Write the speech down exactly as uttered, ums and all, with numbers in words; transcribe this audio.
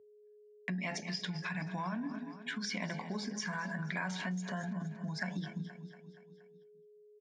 Im Erzbistum Paderborn schuf sie eine große Zahl an Glasfenstern und Mosaiken.